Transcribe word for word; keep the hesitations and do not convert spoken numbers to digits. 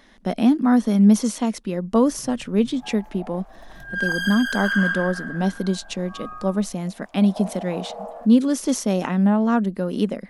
But Aunt Martha and Missus Saxby are both such rigid church people that they would not darken the doors of the Methodist Church at Plover Sands for any consideration. Needless to say, I'm not allowed to go either.